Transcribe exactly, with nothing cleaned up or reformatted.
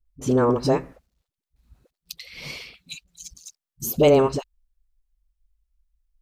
Si no, no sé. Esperemos.